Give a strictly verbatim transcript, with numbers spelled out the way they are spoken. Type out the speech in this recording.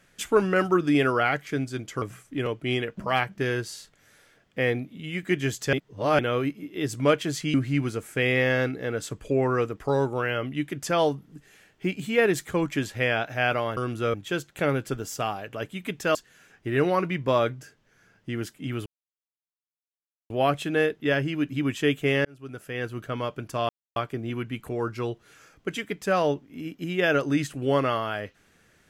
just remember the interactions in terms of, you know, being at practice. And you could just tell, you know, as much as he he was a fan and a supporter of the program, you could tell he, he had his coach's hat, hat on in terms of just kind of to the side. Like, you could tell he didn't want to be bugged. He was he was watching it. Yeah, he would he would shake hands when the fans would come up and talk, and he would be cordial. But you could tell he, he had at least one eye